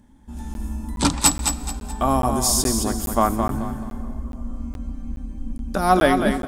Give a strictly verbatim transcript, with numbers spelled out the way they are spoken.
Oh, this seems like fun. Darling.